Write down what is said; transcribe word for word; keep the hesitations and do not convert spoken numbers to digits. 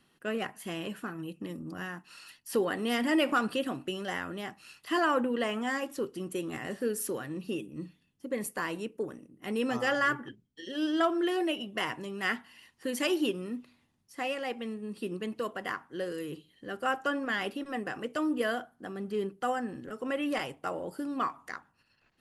ก็อยากแชร์ให้ฟังนิดนึงว่าสวนเนี่ยถ้าในความคิดของปิงแล้วเนี่ยถ้าเราดูแลง่ายสุดจริงๆอ่ะก็คือสวนหินที่เป็นสไตล์ญี่ปุ่นอันนี้อ่ามันก็ราบญี่ปุ่นล่มลื่นในอีกแบบหนึ่งนะคือใช้หินใช้อะไรเป็นหินเป็นตัวประดับเลยแล้วก็ต้นไม้ที่มันแบบไม่ต้องเยอะแต่มันยืนต้นแล้วก็ไม่ได้ใหญ่โตซึ่งเหมาะกับ